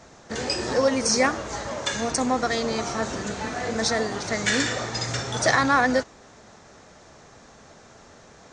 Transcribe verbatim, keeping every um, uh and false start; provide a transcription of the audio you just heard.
الوالديه هو تما باغيني في هذا المجال الفني، حتى انا عندي